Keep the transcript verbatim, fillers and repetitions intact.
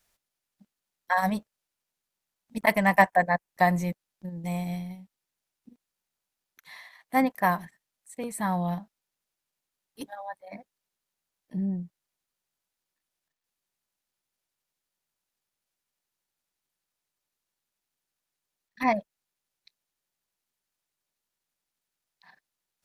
あ、み見たくなかったなって感じね。何か、せいさんは今まで、うん、はい。